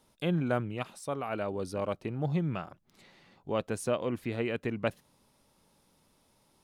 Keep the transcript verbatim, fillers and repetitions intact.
إن لم يحصل على وزارة مهمة. وتساؤل في هيئة البث